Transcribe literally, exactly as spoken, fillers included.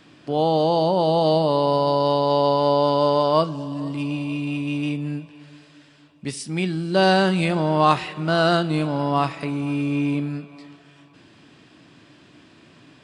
الضالين بسم الله الرحمن الرحيم